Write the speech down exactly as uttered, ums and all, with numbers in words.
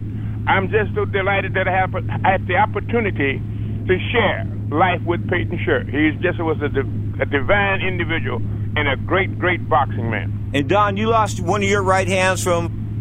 I'm just so delighted that I have had the opportunity to share life with Peyton Sher. He just was a, a divine individual and a great, great boxing man. And Don, you lost one of your right hands from